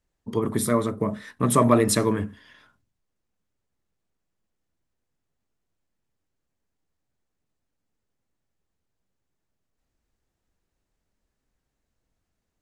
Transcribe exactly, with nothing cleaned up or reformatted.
un po' per questa cosa qua. Non so a Valencia com'è.